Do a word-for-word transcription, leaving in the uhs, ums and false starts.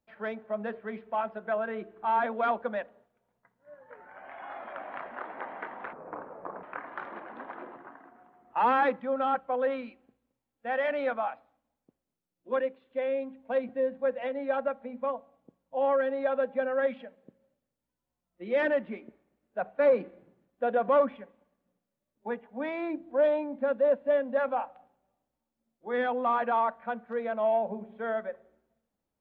shrink from this responsibility, I welcome it. I do not believe that any of us would exchange places with any other people or any other generation. The energy, the faith, the devotion which we bring to this endeavor will light our country and all who serve it.